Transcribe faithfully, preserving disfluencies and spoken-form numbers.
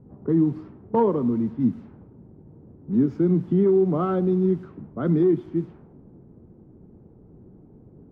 в сторону летит. Не сынки у маменек помещить.